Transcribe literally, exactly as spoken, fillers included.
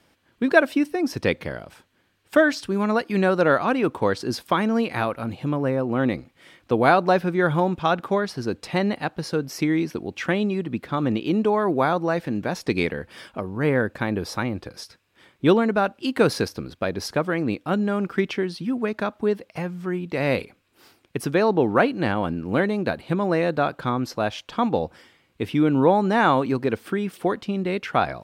We've got a few things to take care of. First, we want to let you know that our audio course is finally out on Himalaya Learning. The Wildlife of Your Home pod course is a ten-episode series that will train you to become an indoor wildlife investigator, a rare kind of scientist. You'll learn about ecosystems by discovering the unknown creatures you wake up with every day. It's available right now on learning.himalaya.com slash tumble. If you enroll now, you'll get a free fourteen-day trial.